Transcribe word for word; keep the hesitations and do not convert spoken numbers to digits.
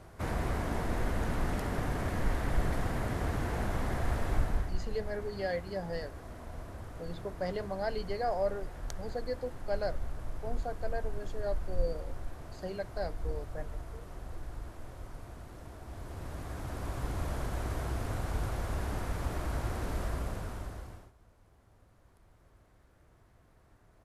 इसीलिए मेरे को ये आइडिया है, तो इसको पहले मंगा लीजिएगा। और हो सके तो कलर, कौन सा कलर वैसे आप सही लगता है आपको पहनने को?